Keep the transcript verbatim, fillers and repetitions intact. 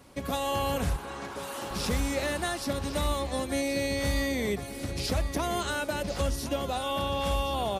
کار شیعه نشد ناامید، شد تا ابد استوار.